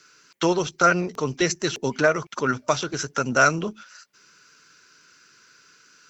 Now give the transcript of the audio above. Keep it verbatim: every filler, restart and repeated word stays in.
¿Todos están contestes o claros con los pasos que se están dando?